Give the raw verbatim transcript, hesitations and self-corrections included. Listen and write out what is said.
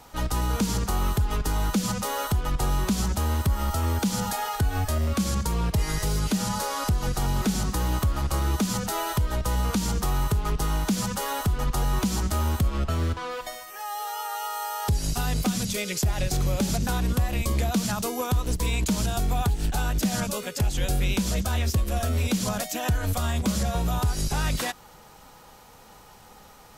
Changing status quo, but not in letting go. Now the world is being torn apart. A terrible catastrophe, played by a symphony. What a terrifying work of art. I can't